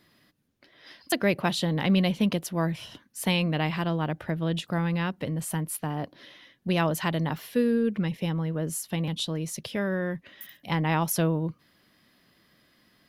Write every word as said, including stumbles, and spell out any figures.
That's a great question. I mean, I think it's worth saying that I had a lot of privilege growing up in the sense that we always had enough food. My family was financially secure. And I also